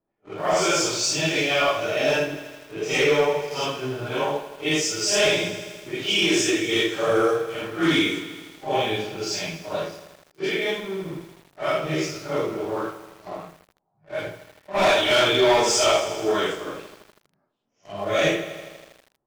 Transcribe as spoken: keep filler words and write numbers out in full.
The process of snipping out the head, the tail, something in the middle, it's the same. The key is that you get curve and breathe pointed to the same place. So you can cut and paste the code to work fine. Okay? But you got to do all the stuff before it first. All right?